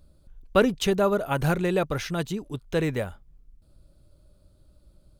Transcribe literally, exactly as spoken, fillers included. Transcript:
परिच्छेदावर आधारलेल्या प्रश्नाची उत्तरे द्या.